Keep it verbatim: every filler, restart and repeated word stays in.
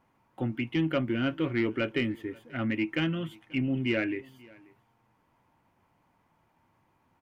Compitió en campeonatos rioplatenses, americanos y mundiales.